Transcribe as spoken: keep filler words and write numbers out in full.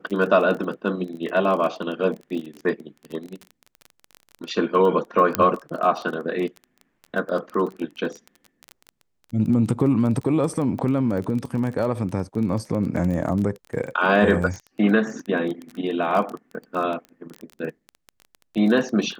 تقييمات على قد ما اهتم اني العب عشان اغذي ذهني، فاهمني؟ مش اللي هو بتراي هارد بقى عشان ابقى ايه، ابقى برو في التشيس. ما انت ما انت كل ما انت كل اصلا كل ما يكون تقييمك اعلى فانت هتكون اصلا يعني عندك عارف، آه بس في ناس يعني بيلعبوا، اه فهمت ازاي. في ناس مش